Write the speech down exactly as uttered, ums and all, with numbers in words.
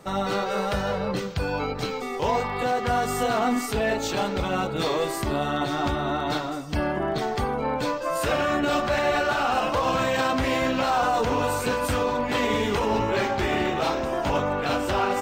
Od tada sam srećan, radostan. Crno-bela boja mila u srcu mi uvek bila, od kad